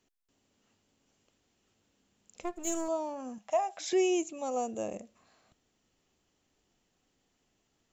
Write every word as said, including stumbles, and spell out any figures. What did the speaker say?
как дела, как жизнь молодая